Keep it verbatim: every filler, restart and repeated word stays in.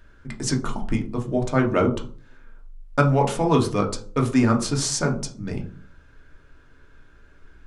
It's a copy of what I wrote, and what follows that of the answers sent me.